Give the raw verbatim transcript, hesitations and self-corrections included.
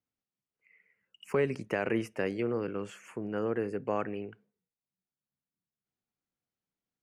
Fue el guitarrista y uno de los fundadores de Burning.